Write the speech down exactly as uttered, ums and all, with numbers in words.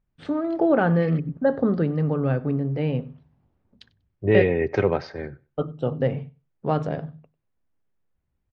숨고라는 플랫폼도 있는 걸로 알고 있는데, 네, 네, 들어봤어요. 맞죠? 네, 맞아요.